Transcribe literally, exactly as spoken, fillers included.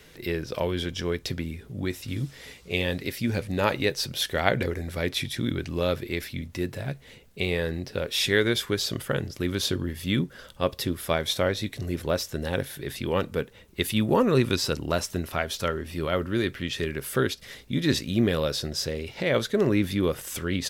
It is always a joy to be with you. And if you have not yet subscribed, I would invite you to. We would love if you did that. And uh, share this with some friends. Leave us a review up to five stars. You can leave less than that if, if you want. But if you want to leave us a less than five-star review, I would really appreciate it. At first, you just email us and say, hey, I was going to leave you a three